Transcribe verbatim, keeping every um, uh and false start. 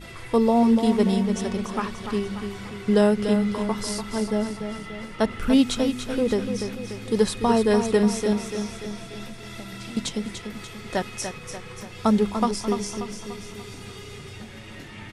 For long evenings are the crafty, lurking cross-spider that preacheth prudence to the spiders themselves, teacheth that under crosses